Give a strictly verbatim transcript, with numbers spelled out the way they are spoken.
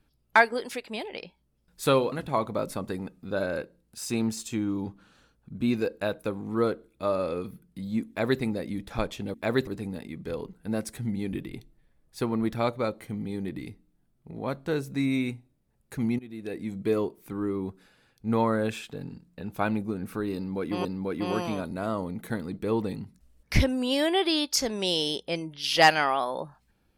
our gluten-free community. So I'm going to talk about something that seems to be the, at the root of you, everything that you touch and everything that you build, and that's community. So when we talk about community, what does the community that you've built through Nourished and, and Find Me Gluten-Free and what, you, mm-hmm. and what you're working on now and currently building? Community to me in general